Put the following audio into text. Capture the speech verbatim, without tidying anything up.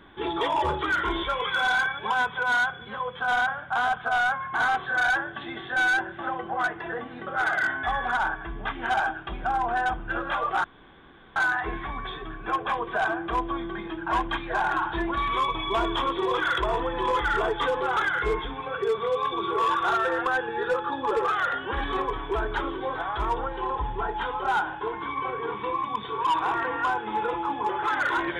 It's going through. Showtime, my time, your time, our time, I shine, she shine, so bright that he blind. On high, we high, we all have the low eye. I ain't Gucci, no bow tie, no three piece, I'm P I. Which look like Christmas, my wing look like July. The jeweler is a loser, I think I need a cooler. Which look like Christmas, my wing look like July. The jeweler is a loser, I think I need a cooler.